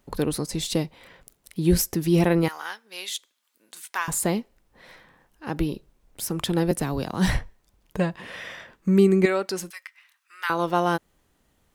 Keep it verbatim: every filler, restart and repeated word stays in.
ktorú som si ešte just vyhrňala, vieš, v páse, aby som čo najviac zaujala. Tá Mean Girl, čo sa tak malovala